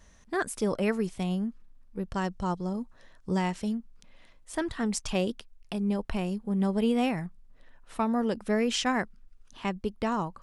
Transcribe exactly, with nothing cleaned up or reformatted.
"Not steal everything," replied Pablo, laughing. "Sometimes take and no pay when nobody there. Farmer look very sharp. Have big dog."